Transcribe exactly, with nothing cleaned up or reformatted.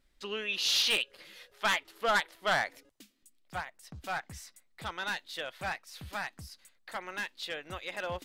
Absolutely shit! Fact, fact, fact! Facts, facts, coming at ya, facts, facts, coming at ya, knock your head off.